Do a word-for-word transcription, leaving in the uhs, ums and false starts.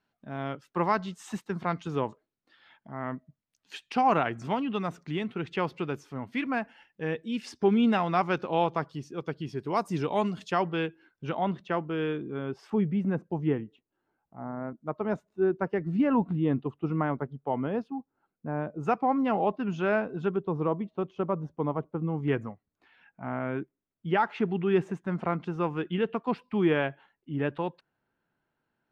wprowadzić system franczyzowy. Wczoraj dzwonił do nas klient, który chciał sprzedać swoją firmę i wspominał nawet o takiej, o takiej sytuacji, że on chciałby, że on chciałby swój biznes powielić. Natomiast tak jak wielu klientów, którzy mają taki pomysł, zapomniał o tym, że żeby to zrobić, to trzeba dysponować pewną wiedzą. Jak się buduje system franczyzowy, ile to kosztuje, ile to